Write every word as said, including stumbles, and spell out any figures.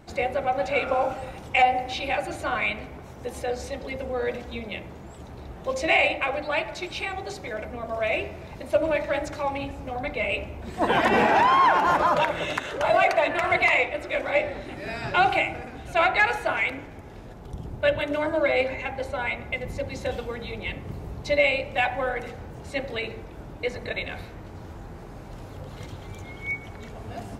Stands up on the table, and she has a sign that says simply the word union. Well, today, I would like to channel the spirit of Norma Rae, and some of my friends call me Norma Gay. I like that, Norma Gay. It's good, right? Okay, so I've got a sign, but when Norma Rae had the sign and it simply said the word union, today, that word simply isn't good enough.